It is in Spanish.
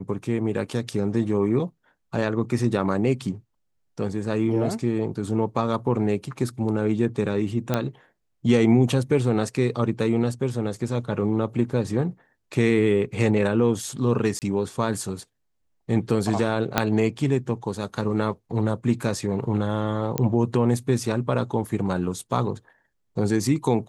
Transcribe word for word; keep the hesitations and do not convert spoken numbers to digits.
porque mira que aquí donde yo vivo hay algo que se llama Nequi. Entonces hay unos ¿Ya? que, entonces uno paga por Nequi, que es como una billetera digital, y hay muchas personas que, ahorita hay unas personas que sacaron una aplicación que genera los, los recibos falsos. Entonces ya al, al Nequi le tocó sacar una, una aplicación, una, un botón especial para confirmar los pagos. Entonces sí, con,